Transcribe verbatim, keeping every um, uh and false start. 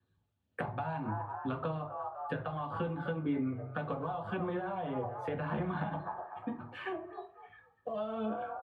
กลับบ้านแล้วก็จะต้องเอาขึ้นเครื่องบินปรากฏว่าเอาขึ้นไม่ได้เสียดายมากเออ